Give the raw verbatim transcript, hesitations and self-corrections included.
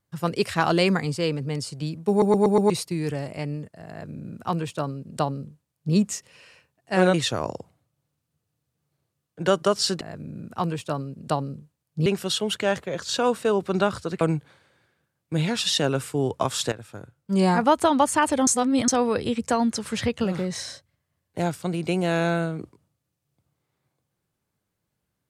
Van ik ga alleen maar in zee met mensen die behoorlijk sturen en um, anders dan, dan niet. Maar dat is al. Dat, dat is het. Um, anders dan, dan niet. Ik denk van soms krijg ik er echt zoveel op een dag dat ik gewoon mijn hersencellen voel afsterven. Ja. Maar wat dan? Wat staat er dan, dan weer zo irritant of verschrikkelijk is? Ja, van die dingen.